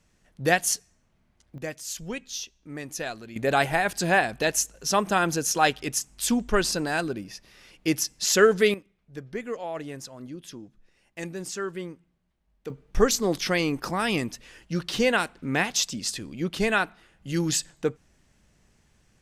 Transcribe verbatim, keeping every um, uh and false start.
That's that switch mentality that I have to have. That's sometimes it's like it's two personalities. It's serving the bigger audience on YouTube and then serving the personal training client. You cannot match these two. You cannot use the